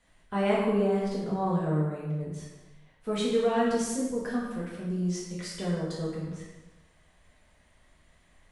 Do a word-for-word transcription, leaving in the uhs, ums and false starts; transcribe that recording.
I acquiesced in all her arrangements, for she derived a simple comfort from these external tokens.